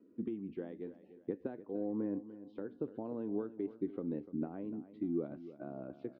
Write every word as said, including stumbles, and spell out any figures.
baby dragons, gets that going, man, starts the funneling work basically from this nine to uh, uh, six